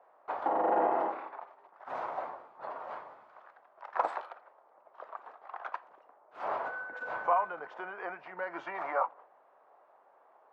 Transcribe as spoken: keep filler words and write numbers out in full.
Found an extended energy magazine here.